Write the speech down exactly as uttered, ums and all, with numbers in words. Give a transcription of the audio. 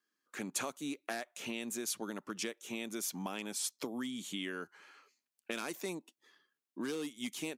Kentucky at Kansas. We're going to project Kansas minus three here. And I think really you can't